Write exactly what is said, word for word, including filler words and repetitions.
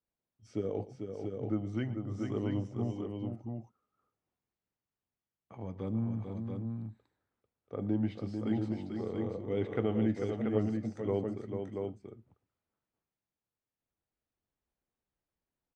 Ist ja auch, ist ja auch mit dem Singen, das ist einfach so ein Fluch, einfach so ein Fluch. Aber dann, dann, dann, dann nehme ich das Ding, weil ich kann da wenigstens, ich kann da wenigstens Clown sein.